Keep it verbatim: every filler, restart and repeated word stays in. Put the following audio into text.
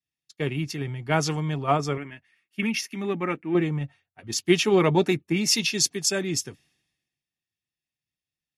ускорителями, газовыми лазерами, химическими лабораториями, обеспечивал работой тысячи специалистов.